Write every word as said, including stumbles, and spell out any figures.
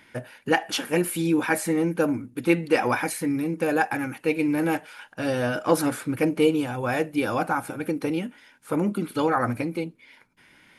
لا شغال فيه وحاسس ان انت بتبدع، وحاسس ان انت لا انا محتاج ان انا آه، اظهر في مكان تاني او ادي او اتعب في اماكن تانية، فممكن تدور على مكان تاني.